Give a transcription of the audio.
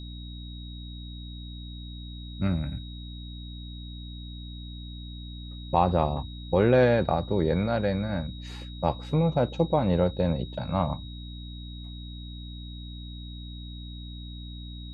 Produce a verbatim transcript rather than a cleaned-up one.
음, 맞아. 원래 나도 옛날에는 막 스무 살 초반 이럴 때는 있잖아.